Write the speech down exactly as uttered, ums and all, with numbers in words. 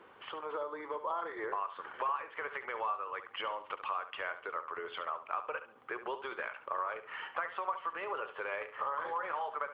as soon as I leave up out of here. Awesome. Well, it's going to take me a while to, like, Jones to podcast and our producer, and I'll, I'll, but it, it, we'll do that, all right? Thanks so much for being with us today. All right. Corey Holcomb.